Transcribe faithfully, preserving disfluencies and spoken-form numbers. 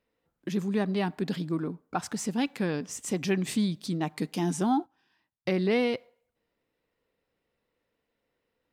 J'ai voulu amener un peu de rigolo, parce que c'est vrai que cette jeune fille qui n'a que quinze ans, elle est